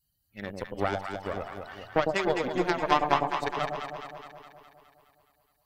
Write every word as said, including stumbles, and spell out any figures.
and it's a black drop. So I say, well, if you have a lot of boxes,